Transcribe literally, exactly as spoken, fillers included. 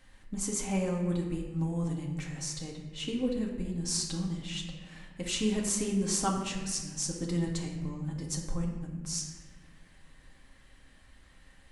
Missus Hale would have been more than interested. She would have been astonished if she had seen the sumptuousness of the dinner table and its appointments.